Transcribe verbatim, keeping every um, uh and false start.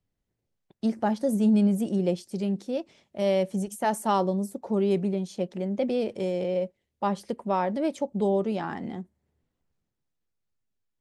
İlk başta zihninizi iyileştirin ki e, fiziksel sağlığınızı koruyabilin şeklinde bir e, başlık vardı ve çok doğru yani.